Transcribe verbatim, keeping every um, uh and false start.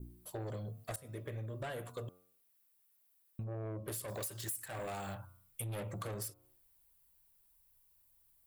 foram, assim, dependendo da época, como o pessoal gosta de escalar em épocas